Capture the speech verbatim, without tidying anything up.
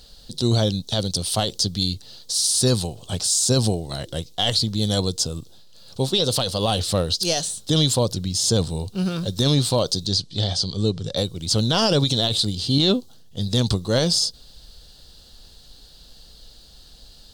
through having, having to fight to be civil, like civil, right? Like actually being able to, well, if we had to fight for life first, yes. Then we fought to be civil, mm-hmm. and then we fought to just have some a little bit of equity. So now that we can actually heal and then progress,